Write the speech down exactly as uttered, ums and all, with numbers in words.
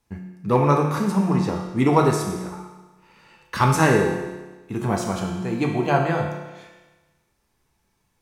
너무나도 큰 선물이죠. 위로가 됐습니다. 감사해요. 이렇게 말씀하셨는데 이게 뭐냐면